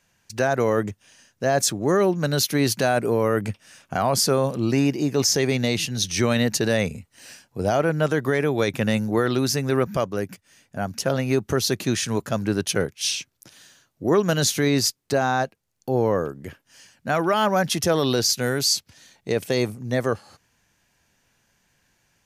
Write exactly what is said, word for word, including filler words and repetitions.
dot org. That's world ministries dot org. I also lead Eagle Saving Nations. Join it today. Without another great awakening, we're losing the republic, and I'm telling you, persecution will come to the church. world ministries dot org. Now, Ron, why don't you tell the listeners, if they've never